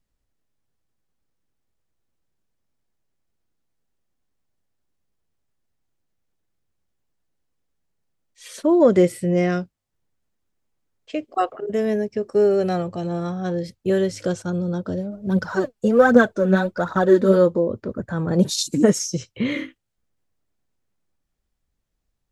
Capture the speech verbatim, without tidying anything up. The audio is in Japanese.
そうですね。結構明るめの曲なのかな、春、ヨルシカさんの中では。なんかは、今だとなんか春泥棒とかたまに聞きだし。